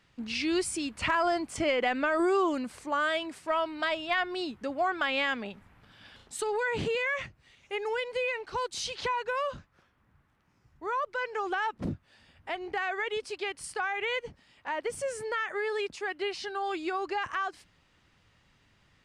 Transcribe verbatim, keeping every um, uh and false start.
Juicy, talented, and maroon, flying from Miami, the warm Miami. So we're here in windy and cold Chicago. We're all bundled up and uh, ready to get started. Uh, this is not really traditional yoga outfit.